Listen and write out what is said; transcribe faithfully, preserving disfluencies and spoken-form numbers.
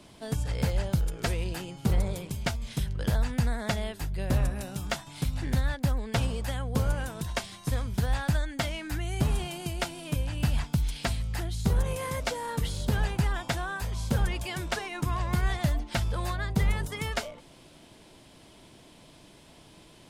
Everything, but I'm not every girl, and I don't need that world to validate me. Cause shorty got a job, shorty got a car, shorty can pay her own rent. Don't wanna dance if it